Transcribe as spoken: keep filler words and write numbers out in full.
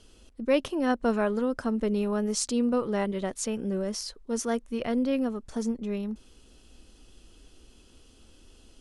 The breaking up of our little company when the steamboat landed at Saint Louis was like the ending of a pleasant dream.